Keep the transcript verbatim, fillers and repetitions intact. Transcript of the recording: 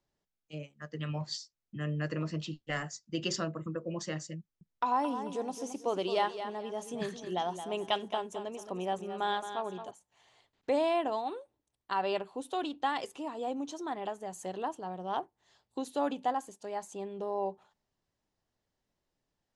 Eh, no tenemos, no, no tenemos enchiladas. ¿De qué son, por ejemplo? ¿Cómo se hacen? Ay, yo no sé si podría una vida sin enchiladas. Me encantan, son de mis comidas más favoritas. Pero, a ver, justo ahorita, es que ay, hay muchas maneras de hacerlas, la verdad. Justo ahorita las estoy haciendo